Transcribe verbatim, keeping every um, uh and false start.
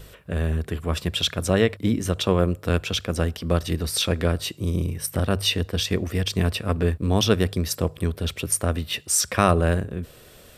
e, tych właśnie przeszkadzajek i zacząłem te przeszkadzajki bardziej dostrzegać i starać się też je uwieczniać, aby może w jakimś stopniu też przedstawić skalę